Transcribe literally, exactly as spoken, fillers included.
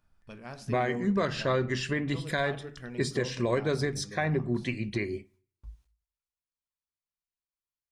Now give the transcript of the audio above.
Bei Überschallgeschwindigkeit ist der Schleudersitz keine gute Idee.